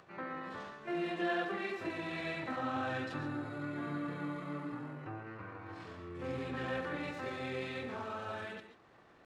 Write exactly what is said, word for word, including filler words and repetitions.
In everything I do, in everything I do.